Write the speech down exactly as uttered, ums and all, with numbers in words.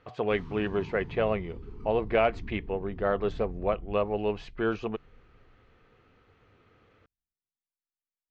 apostolic believers by telling you, all of God's people, regardless of what level of spiritual